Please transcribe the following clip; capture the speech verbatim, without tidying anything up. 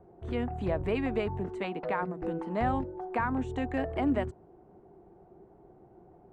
via w w w punt tweede kamer punt n l, kamerstukken en wet.